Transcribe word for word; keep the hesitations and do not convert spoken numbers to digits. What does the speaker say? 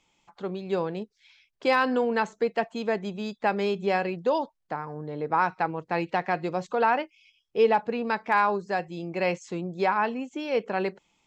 quattro milioni, che hanno un'aspettativa di vita media ridotta, un'elevata mortalità cardiovascolare e la prima causa di ingresso in dialisi e tra le